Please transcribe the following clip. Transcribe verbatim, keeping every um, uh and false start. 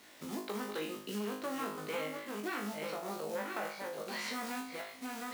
もっともっといると思うので、ね、もこさんまだお若いし、私はね